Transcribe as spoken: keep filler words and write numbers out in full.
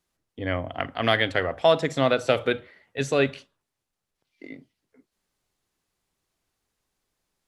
you know, I'm, I'm not going to talk about politics and all that stuff, but it's like,